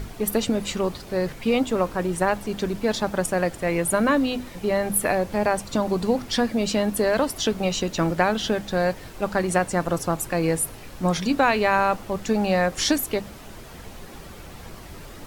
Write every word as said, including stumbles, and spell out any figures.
Jesteśmy wśród tych pięciu lokalizacji, czyli pierwsza preselekcja jest za nami, więc teraz w ciągu dwóch, trzech miesięcy rozstrzygnie się ciąg dalszy, czy lokalizacja wrocławska jest możliwa. Ja poczynię wszystkie